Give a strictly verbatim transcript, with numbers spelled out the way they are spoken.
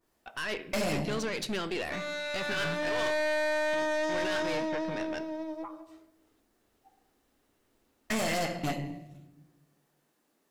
I, if it feels right to me, I'll be there. If not, I won't. We're not made for commitment.